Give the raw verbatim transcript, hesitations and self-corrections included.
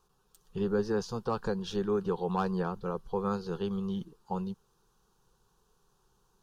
Il est basé à Sant'Arcangelo di Romagna, dans la province de Rimini, en Italie.